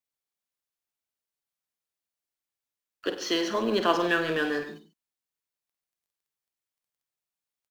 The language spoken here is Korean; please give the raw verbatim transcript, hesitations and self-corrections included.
그치. 성인이 다섯 명이면은.